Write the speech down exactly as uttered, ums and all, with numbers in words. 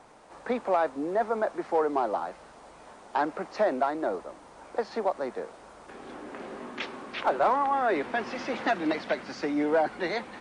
people I've never met before in my life and pretend I know them. Let's see what they do. Hello, how are you? Fancy seeing? I didn't expect to see you around here.